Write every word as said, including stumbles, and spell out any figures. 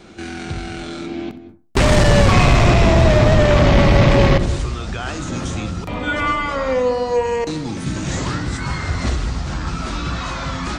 From the guys who've seen